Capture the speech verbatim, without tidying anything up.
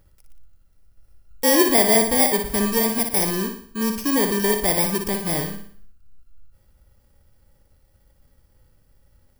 এই হ্ৰদৰ পৰা উফন্দি অহা পানী মিঠি নদীলৈ প্ৰৱাহিত হয়।